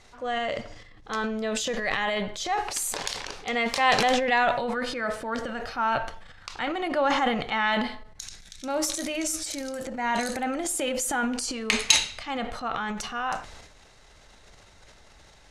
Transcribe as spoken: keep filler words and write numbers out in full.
chocolate, um, no sugar added chips. And I've got measured out over here a fourth of a cup. I'm gonna go ahead and add most of these to the batter, but I'm gonna save some to kind of put on top.